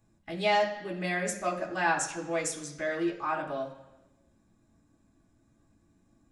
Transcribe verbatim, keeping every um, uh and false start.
And yet, when Mary spoke at last, her voice was barely audible.